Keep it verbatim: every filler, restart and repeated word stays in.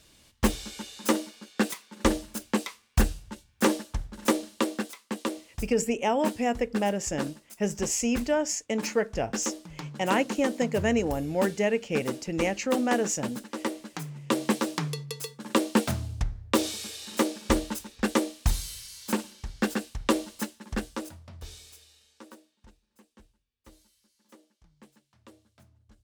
Because the allopathic medicine has deceived us and tricked us. And I can't think of anyone more dedicated to natural medicine